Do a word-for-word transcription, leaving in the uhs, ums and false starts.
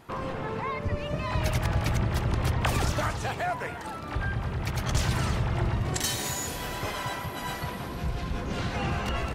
That's a heavy!